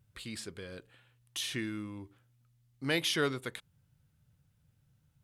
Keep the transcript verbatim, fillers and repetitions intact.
piece a bit to make sure that the